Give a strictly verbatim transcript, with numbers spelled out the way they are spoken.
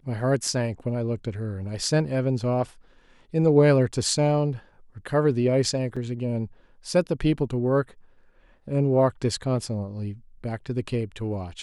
My heart sank when I looked at her, and I sent Evans off in the whaler to sound, recover the ice anchors again, set the people to work, and walked disconsolately back to the Cape to watch.